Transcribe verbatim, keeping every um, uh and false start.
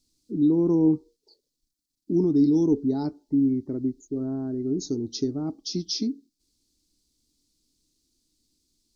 il loro, uno dei loro piatti tradizionali così sono i cevapcici,